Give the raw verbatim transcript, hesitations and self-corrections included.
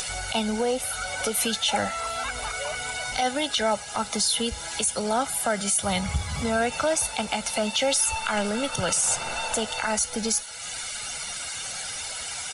and waste the future. Every drop of the sweet is a love for this land. Miracles and adventures are limitless. Take us to this